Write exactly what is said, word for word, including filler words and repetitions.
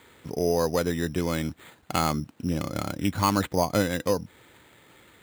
or whether you're doing um, you know uh, e-commerce blog or, or